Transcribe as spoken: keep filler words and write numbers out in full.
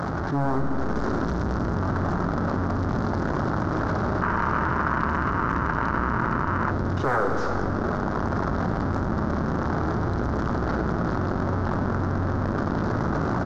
Hmm. Evet.